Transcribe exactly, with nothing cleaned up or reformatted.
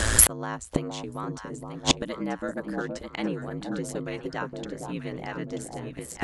the last thing she wanted, but it never occurred to anyone to disobey the doctors even at a distance.